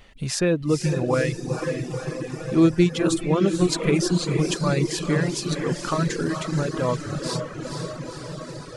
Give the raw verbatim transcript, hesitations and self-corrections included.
he said, looking away. It would be just one of those cases in which my experiences go contrary to my dogmas.